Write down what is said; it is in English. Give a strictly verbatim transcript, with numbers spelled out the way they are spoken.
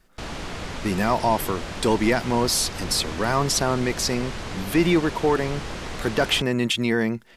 They now offer Dolby Atmos and surround sound mixing, video recording, production and engineering,